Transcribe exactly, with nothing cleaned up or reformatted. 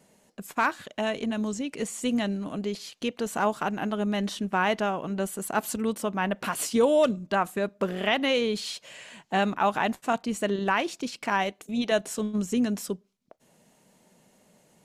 Fach äh, in der Musik ist Singen und ich gebe das auch an andere Menschen weiter und das ist absolut so meine Passion. Dafür brenne ich. Ähm, auch einfach diese Leichtigkeit wieder zum Singen zu